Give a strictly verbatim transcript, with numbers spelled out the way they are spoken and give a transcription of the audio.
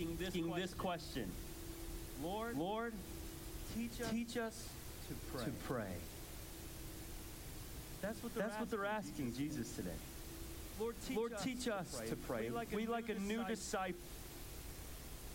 this, this question. Lord, Lord, teach us, teach us to pray. To pray. That's what they're, That's asking, what they're asking Jesus today. Lord, teach Lord, us, teach us to pray. To pray. We like a, we new, like a new disciple.